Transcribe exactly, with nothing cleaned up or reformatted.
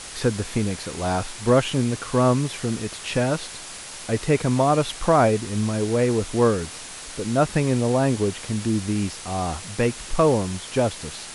said the phoenix at last, brushing the crumbs from its chest. "I take a modest pride in my way with words, but nothing in the language can do these, ah, baked poems justice.